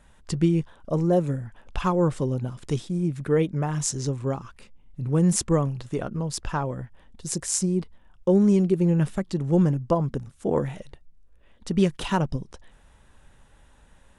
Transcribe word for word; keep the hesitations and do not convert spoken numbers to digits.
to be a lever powerful enough to heave great masses of rock, and when sprung to the utmost power, to succeed only in giving an affected woman a bump in the forehead, to be a catapult